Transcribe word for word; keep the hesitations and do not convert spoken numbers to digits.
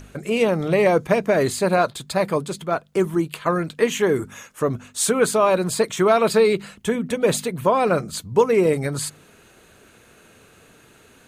And Ian Leo Pepe set out to tackle just about every current issue, from suicide and sexuality to domestic violence, bullying and